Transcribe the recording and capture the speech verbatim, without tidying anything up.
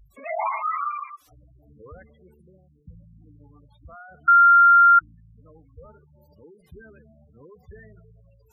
Breakfast on five. No butter, no jelly, no jam.